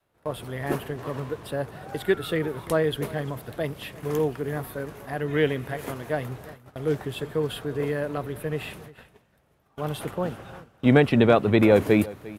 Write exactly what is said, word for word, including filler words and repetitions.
Possibly a hamstring problem, but uh, it's good to see that the players we came off the bench were all good enough, uh, had a real impact on the game. And Lucas, of course, with the uh, lovely finish, won us the point. You mentioned about the video piece.